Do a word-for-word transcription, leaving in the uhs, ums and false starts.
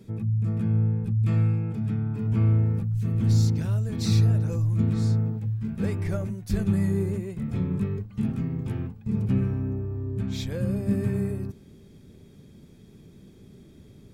From the scarlet shadows, they come to me. Shade.